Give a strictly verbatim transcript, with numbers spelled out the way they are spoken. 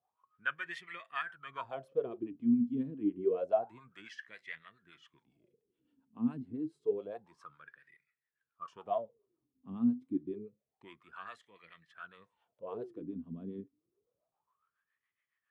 नब्बे दशमलव आठ मेगाहर्ट्ज पर आपने ट्यून किया है रेडियो आजाद हिंद, देश का चैनल देश के लिए। आज है सोलह दिसंबर का दिन और श्रोताओं, आज के दिन के इतिहास को अगर हम छाने तो आज का दिन हमारे